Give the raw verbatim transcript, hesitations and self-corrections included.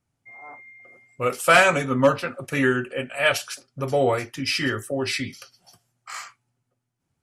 But finally the merchant appeared and asked the boy to shear four sheep.